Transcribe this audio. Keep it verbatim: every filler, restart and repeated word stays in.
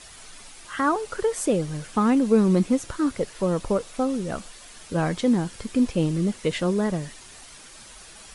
How could a sailor find room in his pocket for a portfolio large enough to contain an official letter?